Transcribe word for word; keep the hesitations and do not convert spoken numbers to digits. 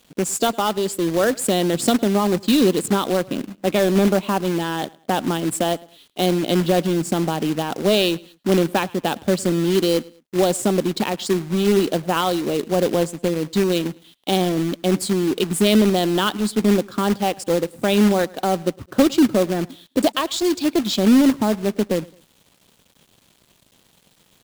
this stuff obviously works, and there's something wrong with you that it's not working. Like, I remember having that that mindset and, and judging somebody that way, when in fact what that person needed was somebody to actually really evaluate what it was that they were doing, and and to examine them not just within the context or the framework of the coaching program, but to actually take a genuine hard look at their